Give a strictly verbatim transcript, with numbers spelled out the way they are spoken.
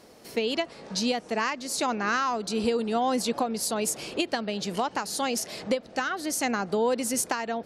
Feira, dia tradicional de reuniões de comissões e também de votações, deputados e senadores estarão